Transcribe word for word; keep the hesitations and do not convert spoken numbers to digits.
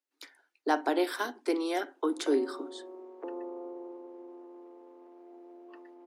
La pareja tenía ocho hijos.